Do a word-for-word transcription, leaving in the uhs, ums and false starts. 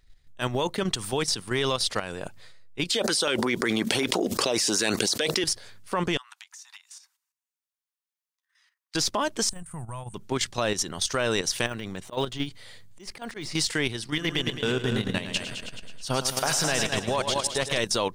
and welcome to Voice of Real Australia. Each episode we bring you people, places and perspectives from beyond the big cities. Despite the central role that bush plays in Australia's founding mythology, this country's history has really been urban in nature, so it's fascinating to watch its decades-old